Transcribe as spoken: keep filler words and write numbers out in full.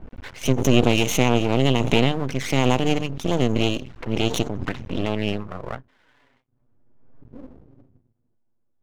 Siento que para que sea, para que valga la pena, como que sea larga y tranquila, tendría, tendría que compartir la misma, weón.